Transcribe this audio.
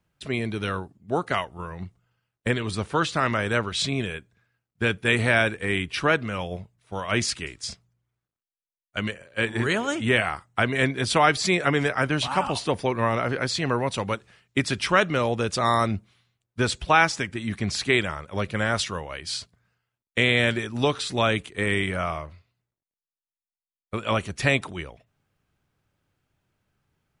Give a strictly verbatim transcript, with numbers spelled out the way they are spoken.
me into their workout room, and it was the first time I had ever seen it, that they had a treadmill for ice skates. I mean, it, really? Yeah. I mean, and, and so I've seen. I mean, there's wow. a couple still floating around. I, I see them every once in a while, but it's a treadmill that's on this plastic that you can skate on, like an Astro Ice, and it looks like a uh, like a tank wheel.